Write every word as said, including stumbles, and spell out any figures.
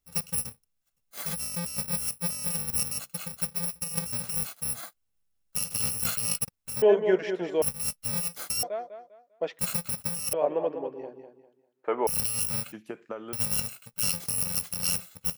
Görüştünüz orada. Başka anlamadım onu yani. Tabii o şirketlerle